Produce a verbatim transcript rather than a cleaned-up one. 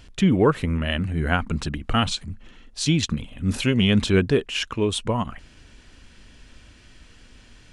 Two working men, who happened to be passing, seized me and threw me into a ditch close by.